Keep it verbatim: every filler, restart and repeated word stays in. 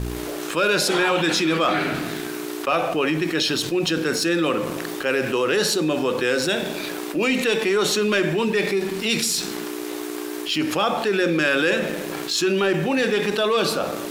fără să le iau de cineva. Fac politică și spun cetățenilor care doresc să mă voteze, uite că eu sunt mai bun decât X. Și faptele mele sunt mai bune decât al ăsta.